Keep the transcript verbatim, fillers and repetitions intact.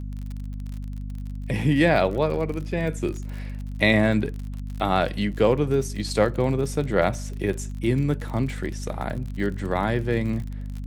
Yeah, what what are the chances? And uh, you go to this, you start going to this address. It's in the countryside. You're driving